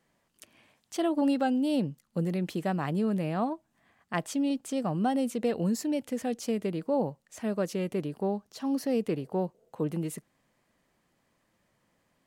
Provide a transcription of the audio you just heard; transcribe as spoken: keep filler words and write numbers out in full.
칠오공이 번님, 오늘은 비가 많이 오네요. 아침 일찍 엄마네 집에 온수매트 설치해드리고 설거지해드리고 청소해드리고 골든디스크